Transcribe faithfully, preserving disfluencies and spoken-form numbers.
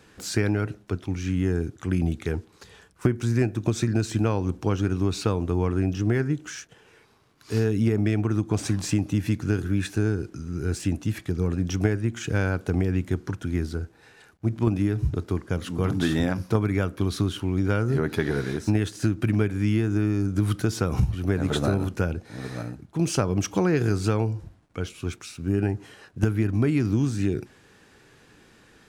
sénior de Patologia Clínica. Foi presidente do Conselho Nacional de Pós-Graduação da Ordem dos Médicos e é membro do Conselho Científico da Revista Científica da Ordem dos Médicos, a Ata Médica Portuguesa. Muito bom dia, doutor Carlos Cortes. Bom dia. Muito obrigado pela sua disponibilidade. Eu é que agradeço. Neste primeiro dia de, de votação, os médicos é estão a votar. É verdade. Começávamos, qual é a razão, para as pessoas perceberem, de haver meia dúzia